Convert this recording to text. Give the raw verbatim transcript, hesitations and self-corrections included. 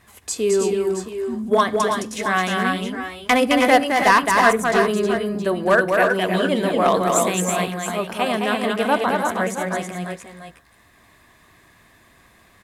to, to want, want to keep trying. trying. And I think and that, I think that that's, that's part of doing, doing the work, work that we that need in the world, world saying, like, like, okay, I'm not going to give up on this person. Like, like,